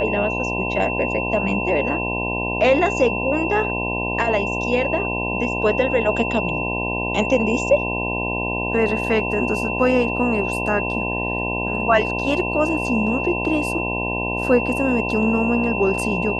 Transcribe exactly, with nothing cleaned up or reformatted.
ahí la vas a escuchar perfectamente, ¿verdad? Es la segunda a la izquierda después del reloj que camina. ¿Entendiste? Perfecto, entonces voy a ir con Eustaquio. Cualquier cosa, si no regreso, fue que se me metió un gnomo en el bolsillo